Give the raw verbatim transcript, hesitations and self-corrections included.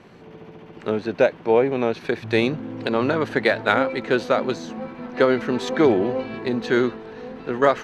I was a deck boy when I was fifteen, and I'll never forget that, because that was going from school into the rough